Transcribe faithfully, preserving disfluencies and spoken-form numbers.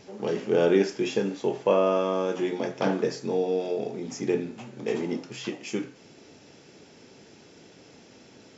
but if a real situation so far during my time there's no incident that we need to shoot shoot